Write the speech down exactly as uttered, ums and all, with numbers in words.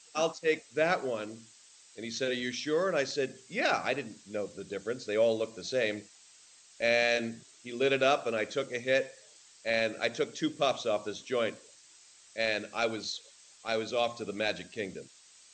I'll take that one. And he said, are you sure? And I said, yeah, I didn't know the difference. They all look the same. And he lit it up and I took a hit and I took two puffs off this joint and I was, I was off to the Magic Kingdom.